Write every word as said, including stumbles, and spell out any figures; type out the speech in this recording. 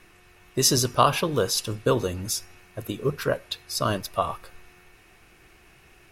This is a partial list of buildings at the Utrecht Science Park.